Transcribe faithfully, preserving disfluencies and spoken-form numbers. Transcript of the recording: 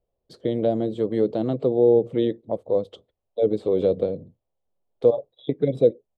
Screen damage जो भी होता है ना, तो वो फ्री ऑफ कॉस्ट सर्विस हो जाता है। तो आप ये कर सकते